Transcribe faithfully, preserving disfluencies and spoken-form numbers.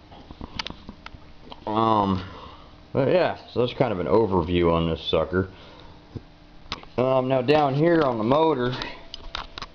Um, but yeah, so that's kind of an overview on this sucker. Um, now down here on the motor,